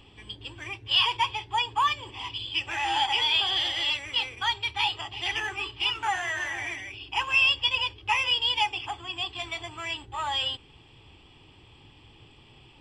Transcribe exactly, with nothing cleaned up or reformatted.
Timber. Yes, that's just plain fun. Shiver timber. It's fun to say shiver timber. And we ain't gonna get starving either because we mentioned the marine boy.